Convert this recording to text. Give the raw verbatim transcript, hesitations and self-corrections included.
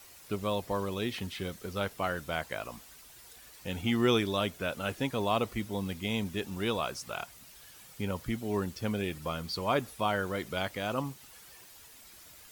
develop our relationship is I fired back at him. And he really liked that. And I think a lot of people in the game didn't realize that. You know, people were intimidated by him. So I'd fire right back at him.